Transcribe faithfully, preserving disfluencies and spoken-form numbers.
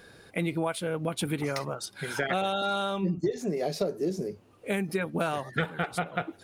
and you can watch a watch a video of us. Exactly. Um, and Disney, I saw Disney. And uh, well,